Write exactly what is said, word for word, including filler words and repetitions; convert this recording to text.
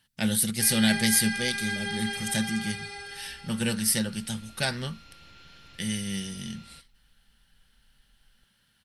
A no ser que sea una P S P, que es la Play portátil, que no creo que sea lo que estás buscando. Eh,